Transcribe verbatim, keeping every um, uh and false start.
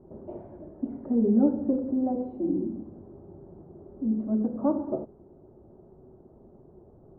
His colossal collection, it was a coffer.